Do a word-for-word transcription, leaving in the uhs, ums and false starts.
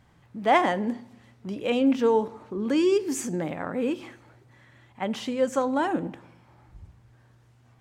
Then the angel leaves Mary, and she is alone.